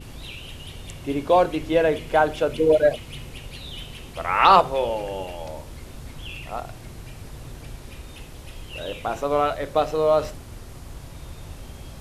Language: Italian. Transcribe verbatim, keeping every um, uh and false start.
Ti ricordi chi era il calciatore? Bravo! Ah. È passato la... È passato la